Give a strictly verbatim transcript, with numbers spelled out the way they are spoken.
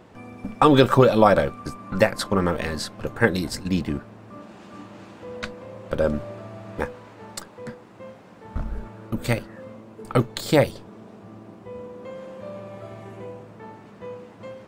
I'm going to call it a Lido, because that's what I know it as, but apparently it's Lido. But, um, nah. Okay. Okay.